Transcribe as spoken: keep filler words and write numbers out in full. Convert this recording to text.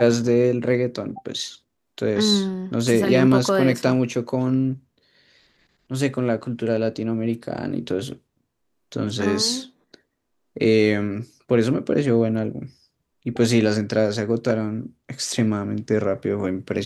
del reggaetón, pues. Entonces, Mm, no se sé, y salió un además poco de conecta eso. mucho con, no sé, con la cultura latinoamericana y todo eso. Ah, Entonces, em, por eso me pareció buen álbum. Y pues sí, las entradas se agotaron extremadamente rápido, fue